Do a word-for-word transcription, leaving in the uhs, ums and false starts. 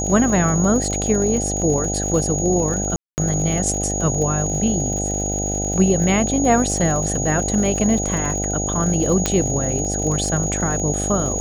One of our most curious sports was a war on the nests of wild bees. We imagined ourselves about to make an attack upon the Ojibways or some tribal foe.